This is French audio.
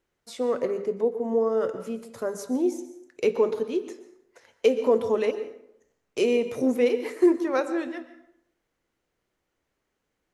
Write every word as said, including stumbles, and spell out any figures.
Elle était beaucoup moins vite transmise et contredite et contrôlée et prouvée. Tu vois ce que je veux dire?